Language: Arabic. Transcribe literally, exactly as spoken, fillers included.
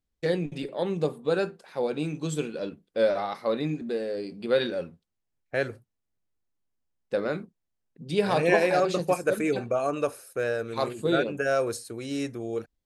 كان دي انضف بلد حوالين جزر القلب، آه حوالين ب- جبال القلب. حلو. تمام. دي يعني هي هتروح يا ايه باشا انضف واحده فيهم تستمتع. بقى؟ انضف آه، من حرفيا. نيوزيلندا والسويد